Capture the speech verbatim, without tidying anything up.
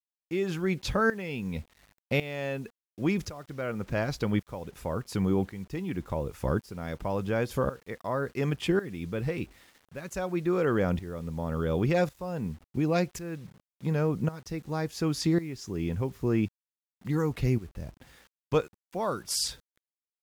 is returning. And we've talked about it in the past, and we've called it farts, and we will continue to call it farts, and I apologize for our, our immaturity. But, hey, that's how we do it around here on the monorail. We have fun. We like to, you know, not take life so seriously, and hopefully you're okay with that. But farts,